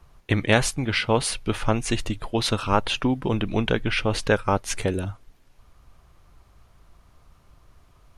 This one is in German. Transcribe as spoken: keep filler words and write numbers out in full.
Im ersten Geschoss befand sich die große Ratsstube und im Untergeschoss der Ratskeller.